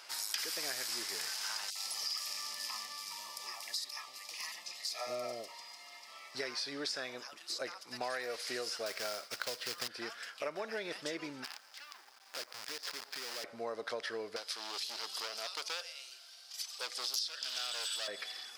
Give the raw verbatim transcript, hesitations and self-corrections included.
Good thing I have you here. Uh, yeah, so you were saying, like, Mario feels like a, a cultural thing to you. But I'm wondering if maybe, like, this would feel like more of a cultural event for you if you had grown up with it. Like, there's a certain amount of, like,